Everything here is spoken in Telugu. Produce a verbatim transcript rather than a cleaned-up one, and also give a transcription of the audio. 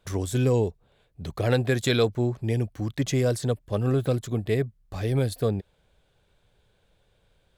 రోజుల్లో దుకాణం తెరిచేలోపు నేను పూర్తి చేయాల్సిన పనులు తలుచుకుంటే భయమేస్తోంది.